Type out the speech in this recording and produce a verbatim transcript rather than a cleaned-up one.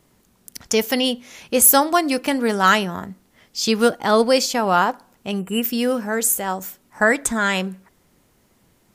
Tiffany is someone you can rely on. She will always show up and give you herself, her time,